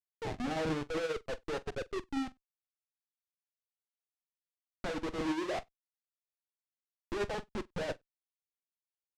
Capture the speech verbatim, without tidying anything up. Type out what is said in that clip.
ไม่เลยแต่ตัวปกติใครจะไปรู้ล่ะเราต้องคิดแบบ